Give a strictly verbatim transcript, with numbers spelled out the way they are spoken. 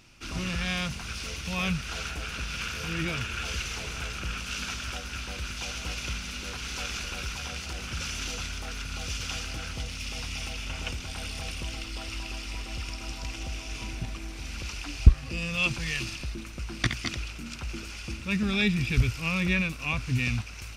Two and a half, one, there you go. And off again. It's like a relationship, it's on again and off again.